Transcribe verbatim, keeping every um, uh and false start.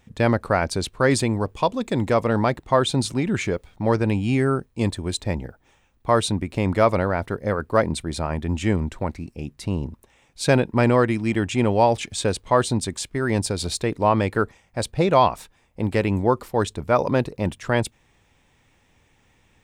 Democrats is praising Republican Governor Mike Parson's leadership more than a year into his tenure. Parson became governor after Eric Greitens resigned in June twenty eighteen. Senate Minority Leader Gina Walsh says Parson's experience as a state lawmaker has paid off in getting workforce development and transportation